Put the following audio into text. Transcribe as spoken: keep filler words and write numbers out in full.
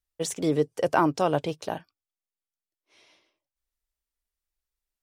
skrivit ett antal artiklar.